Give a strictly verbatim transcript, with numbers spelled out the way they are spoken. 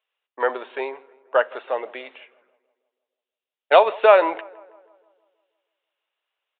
Remember the scene? Breakfast on the beach? And all of a sudden,